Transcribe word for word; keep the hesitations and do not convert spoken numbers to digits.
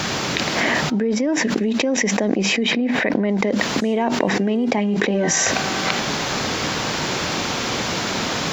Brazil's retail system is hugely fragmented, made up of many tiny players.